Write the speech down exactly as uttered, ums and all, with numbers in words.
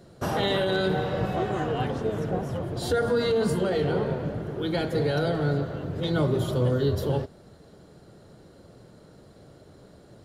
And several years later, we got together, and you know the story. It's all